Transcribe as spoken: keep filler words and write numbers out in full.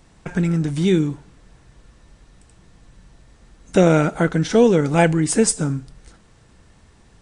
happening in the view, the our controller library system